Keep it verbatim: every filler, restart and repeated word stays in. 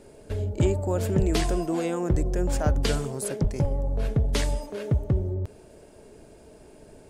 एक वर्ष में न्यूनतम दो एवं अधिकतम सात ग्रहण हो सकते हैं।